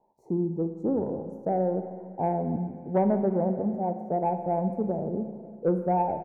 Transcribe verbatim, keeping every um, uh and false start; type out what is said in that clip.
to the jewel. So um, one of the random facts that I found today is that